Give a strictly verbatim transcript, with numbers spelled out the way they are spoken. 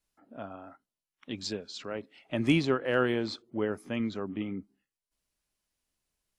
uh, exists, right? And these are areas where things are being